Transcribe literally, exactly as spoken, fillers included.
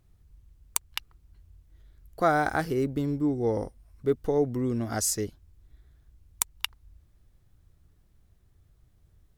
Kwaeɛ ahaebien bi wɔ bepɔw blue no ase.